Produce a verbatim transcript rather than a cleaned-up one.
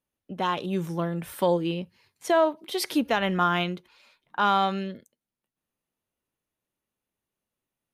that you've learned fully. So just keep that in mind. Um,